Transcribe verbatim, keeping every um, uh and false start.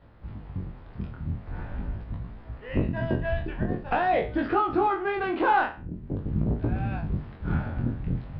Hey, just come towards me, then cut!